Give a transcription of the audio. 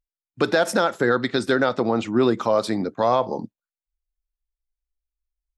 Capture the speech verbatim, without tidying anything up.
But that's not fair because they're not the ones really causing the problem.